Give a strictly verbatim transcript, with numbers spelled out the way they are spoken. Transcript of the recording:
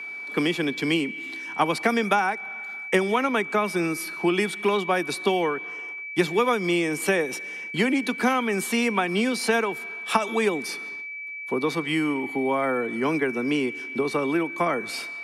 commissioned to me. I was coming back, and one of my cousins who lives close by the store just waved at me and says, you need to come and see my new set of Hot Wheels. For those of you who are younger than me, those are little cars.